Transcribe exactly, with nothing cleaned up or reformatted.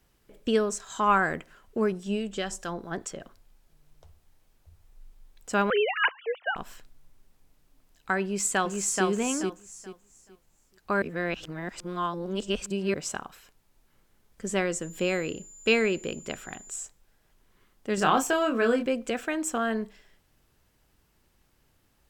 it feels hard or you just don't want to. So I want you to ask yourself, are you self-soothing or are you very do yourself? Because there is a very, very big difference. There's also a really big difference on